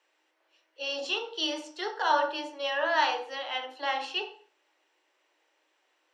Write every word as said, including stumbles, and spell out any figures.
Agent Keys took out his neuralizer and flashed it